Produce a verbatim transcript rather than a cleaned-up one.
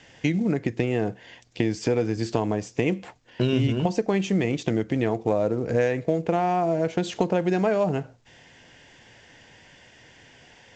antigo, né, que tenha, que se elas existam há mais tempo, uhum. e, consequentemente, na minha opinião, claro, é encontrar, a chance de encontrar a vida é maior, né?